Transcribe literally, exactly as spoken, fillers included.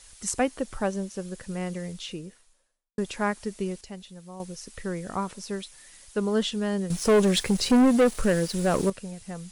Despite the presence of the commander-in-chief, who attracted the attention of all the superior officers, the militiamen and soldiers continued their prayers without looking at him.